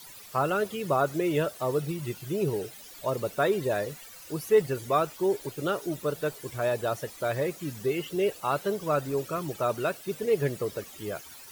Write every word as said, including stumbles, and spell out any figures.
हालांकि बाद में यह अवधि जितनी हो और बताई जाए, उससे जज्बात को उतना ऊपर तक उठाया जा सकता है कि देश ने आतंकवादियों का मुकाबला कितने घंटों तक किया।